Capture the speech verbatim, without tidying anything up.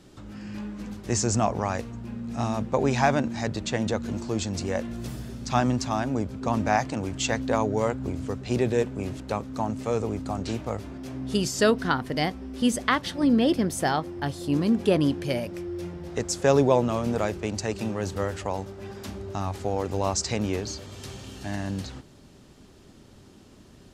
This is not right, uh, but we haven't had to change our conclusions yet. Time and time, we've gone back and we've checked our work, we've repeated it, we've gone further, we've gone deeper. He's so confident, he's actually made himself a human guinea pig. It's fairly well known that I've been taking resveratrol uh, for the last ten years, and